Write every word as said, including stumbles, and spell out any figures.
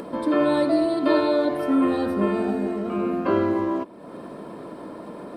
Drying up forever.